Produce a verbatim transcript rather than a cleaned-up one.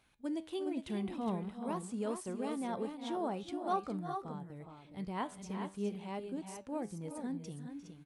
When the king returned home, Graciosa ran out with joy to welcome her father and asked him if he had had good sport in his hunting.